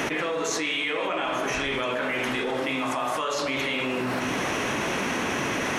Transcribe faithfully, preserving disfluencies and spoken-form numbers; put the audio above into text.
The C E O, and I officially welcome you to the opening of our first meeting